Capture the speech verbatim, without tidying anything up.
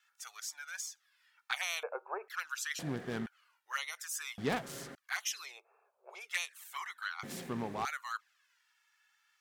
to listen to this. I had a great conversation with them where I got to say, yes, actually, we get photographs from a lot of our